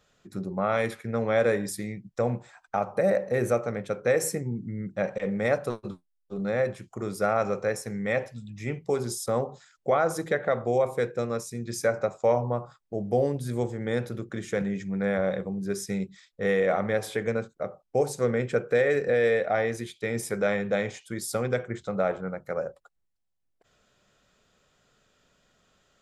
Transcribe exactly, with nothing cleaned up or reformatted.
e tudo mais, que não era isso. E, então, até exatamente, até esse hum, é, é, método, né, de cruzados, até esse método de imposição, quase que acabou afetando, assim, de certa forma, o bom desenvolvimento do cristianismo, né? É, vamos dizer assim, é, ameaça chegando a, a, possivelmente até é, a existência da, da instituição e da cristandade, né, naquela época.